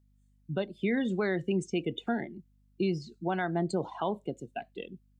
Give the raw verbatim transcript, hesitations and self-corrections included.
But here's where things take a turn, is when our mental health gets affected.